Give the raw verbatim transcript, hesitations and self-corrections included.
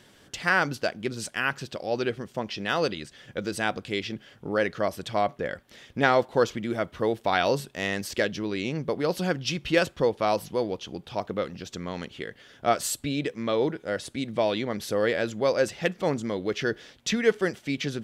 tabs that gives us access to all the different functionalities of this application right across the top there. Now, of course, we do have profiles and scheduling, but we also have G P S profiles as well, which we'll talk about in just a moment here. Uh, speed mode, or speed volume, I'm sorry, as well as headphones mode, which are two different features of